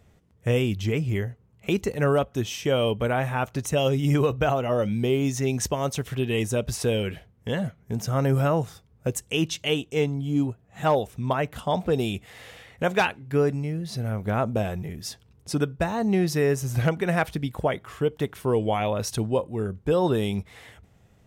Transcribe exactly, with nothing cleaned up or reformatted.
Hey, Jay here. Hate to interrupt this show, but I have to tell you about our amazing sponsor for today's episode. Yeah, it's Hanu Health. That's H A N U Health, my company. And I've got good news and I've got bad news. So the bad news is, is that I'm going to have to be quite cryptic for a while as to what we're building.